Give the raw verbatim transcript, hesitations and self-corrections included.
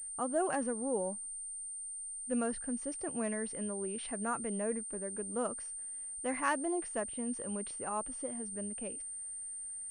Although, as a rule, the most consistent winners in the leash have not been noted for their good looks, there have been exceptions in which the opposite has been the case.